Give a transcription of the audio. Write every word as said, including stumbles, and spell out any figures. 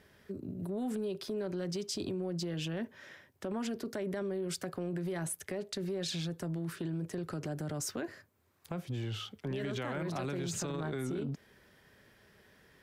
głównie kino dla dzieci i młodzieży, to może tutaj damy już taką gwiazdkę. Czy wiesz, że to był film tylko dla dorosłych? A widzisz, nie, nie wiedziałem, ale wiesz co...